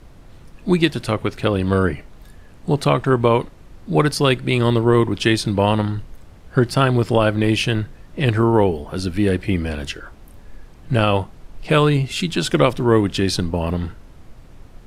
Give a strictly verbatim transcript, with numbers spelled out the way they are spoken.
we get to talk with Kelly Murray. We'll talk to her about what it's like being on the road with Jason Bonham, her time with Live Nation, and her role as a V I P manager. Now, Kelly, she just got off the road with Jason Bonham.